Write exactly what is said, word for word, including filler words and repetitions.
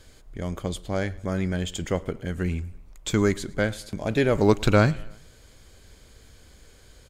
beyond cosplay. I've only managed to drop it every two weeks at best. I did have a look today.